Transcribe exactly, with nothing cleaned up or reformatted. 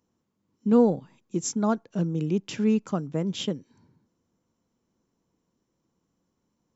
No, it's not a military convention.